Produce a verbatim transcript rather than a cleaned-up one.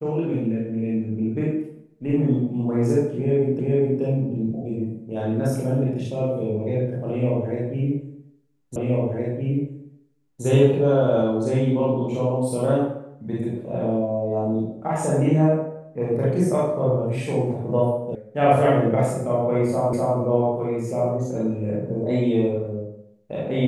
الشغل من من من البيت ليه مميزات كبيره جدا كبيره جدا. يعني الناس كمان اللي بتشتغل في مجال التقنيه والحاجات دي التقنيه والحاجات دي زي كده، وزي برضه ان شاء الله مستمع بتبقى يعني احسن ليها. آه، تركيز اكتر، مفيش شغل تحت ضغط، يعرف يعمل البحث بتاعه كويس، يعرف يعمل دور كويس، يعرف يسال آه، اي آه، اي